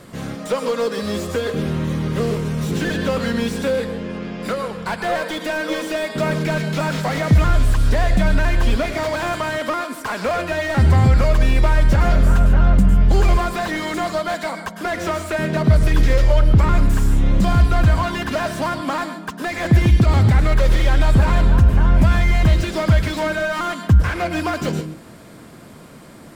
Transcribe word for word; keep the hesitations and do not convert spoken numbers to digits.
Some gonna be mistake. No, street don't be mistake. No, I dare to tell you, say God got plan for your plans. Take a Nike, make I wear my pants. I know they are found, no be by chance. Whoever say you no go make up, make sure say that person their own pants. God not the only bless one man. Negative talk, I know they be understand. My energy go make you go around. I know be macho.